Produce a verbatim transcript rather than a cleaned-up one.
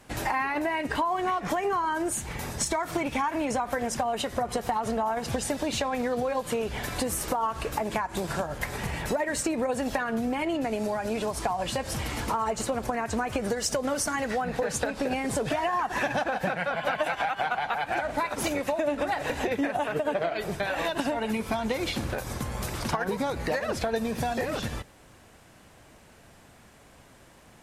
And then calling all Klingons, Starfleet Academy is offering a scholarship for up to one thousand dollars for simply showing your loyalty to Spock and Captain Kirk. Writer Steve Rosen found many, many more unusual scholarships. Uh, I just want to point out to my kids, there's still no sign of one for sleeping in, so get up. Start practicing your folding grip. Yeah. Right, you got to start a new foundation. Hard to go. Got to start a new foundation. Yeah.